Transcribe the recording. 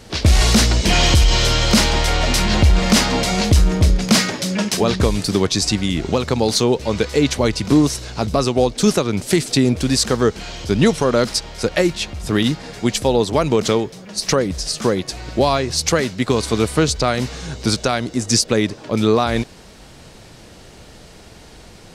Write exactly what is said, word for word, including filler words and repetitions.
Welcome to the Watches T V. Welcome also on the H Y T booth at Baselworld two thousand fifteen to discover the new product, the H three, which follows one motto: straight, straight. Why straight? Because for the first time, the time is displayed on the line.